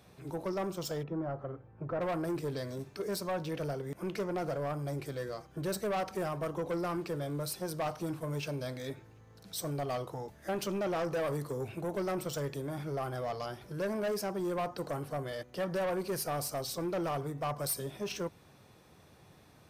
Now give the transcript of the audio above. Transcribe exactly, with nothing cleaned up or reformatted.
Gokuldham society में आकर गरबा नहीं खेलेंगी तो इस बार जेठालाल भी उनके बिना गरबा नहीं खेलेगा, जिसके बाद के यहाँ पर गोकुलधाम के मेंबर्स इस बात की इन्फॉर्मेशन देंगे सुंदरलाल को एंड सुंदरलाल देवाभी को गोकुलधाम सोसाइटी में लाने वाला है। लेकिन गाइस यहाँ पे ये बात तो कंफर्म है कि अब देवाभी के साथ साथ सुंदरलाल भी वापस से इस शो